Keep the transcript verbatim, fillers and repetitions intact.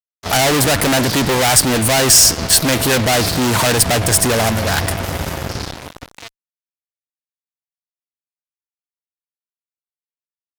I always recommend to people who ask me advice, just make your bike the hardest bike to steal on the rack.